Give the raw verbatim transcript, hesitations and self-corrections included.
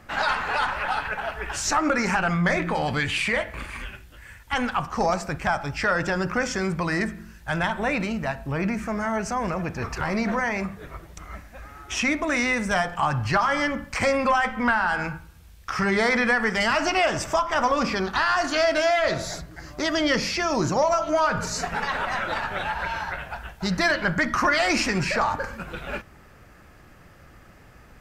Somebody had to make all this shit. And of course, the Catholic Church and the Christians believe, and that lady, that lady from Arizona with the tiny brain, she believes that a giant king-like man created everything as it is. Fuck evolution, as it is. Even your shoes, all at once. He did it in a big creation shop.